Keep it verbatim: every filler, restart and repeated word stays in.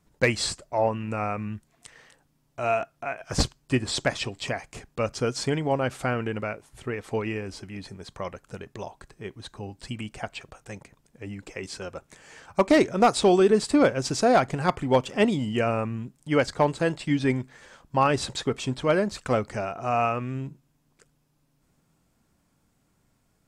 based on um, uh, I did a special check, but uh, it's the only one I've found in about three or four years of using this product that it blocked. It was called T V Catch-Up, I think, a U K server. Okay, and that's all it is to it. As I say, I can happily watch any um, U S content using my subscription to Identity Cloaker. Um,